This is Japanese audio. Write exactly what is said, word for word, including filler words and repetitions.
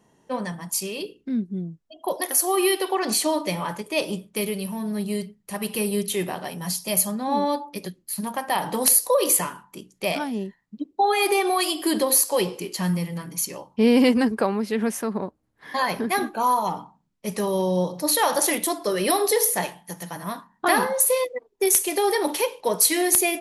ような街、うんうん。こう、なんかそういうところに焦点を当てて行ってる日本のユー旅系 YouTuber がいまして、そはい。の、えっと、その方、ドスコイさんって言って、はい。どこへでも行くドスコイっていうチャンネルなんですよ。ええ、なんか面白そう。はい。なんか、えっと、年は私よりちょっと上、よんじゅっさいだったかな。男はい。性なんですけど、でも結構中性